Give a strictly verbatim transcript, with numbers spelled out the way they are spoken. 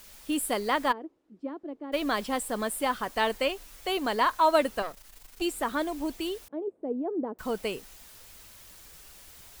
ही सल्लागार ज्या प्रकारे माझ्या समस्या हाताळते ते मला आवडतं. ती सहानुभूती आणि संयम दाखवते.